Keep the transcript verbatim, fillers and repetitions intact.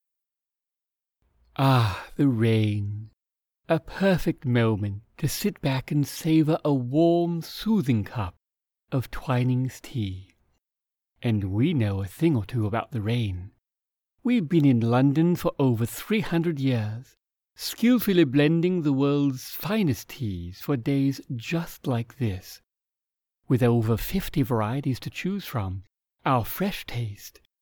Ah, the rain. A perfect moment to sit back and savor a warm, soothing cup of Twinings tea. And we know a thing or two about the rain. We've been in London for over three hundred years, skillfully blending the world's finest teas for days just like this. With over fifty varieties to choose from, our fresh taste,